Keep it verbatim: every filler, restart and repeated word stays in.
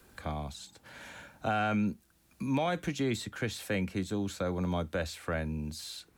cast. Um, my producer, Chris Fink, is also one of my best friends.